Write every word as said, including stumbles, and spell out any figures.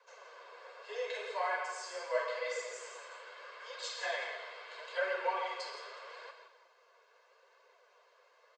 Here you can find C N Y cases. Each tank can carry one liter.